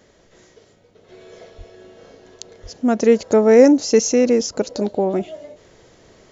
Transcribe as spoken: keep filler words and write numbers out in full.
смотреть квн все серии с картунковой